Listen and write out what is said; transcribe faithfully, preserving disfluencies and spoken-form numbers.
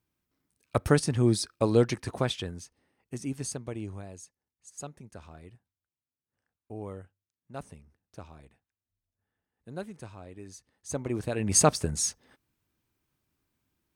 A person who's allergic to questions is either somebody who has something to hide or nothing to hide. And nothing to hide is somebody without any substance.